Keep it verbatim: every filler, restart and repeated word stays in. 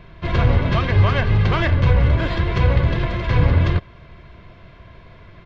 வாங்க வாங்க வாங்க.